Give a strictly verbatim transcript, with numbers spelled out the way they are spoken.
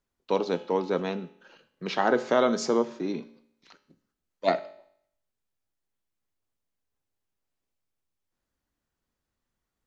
كتار زي بتوع زمان. مش عارف فعلا السبب في ايه. ف-